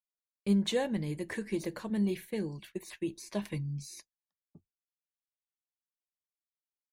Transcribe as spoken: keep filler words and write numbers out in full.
In Germany the cookies are commonly filled with sweet stuffings.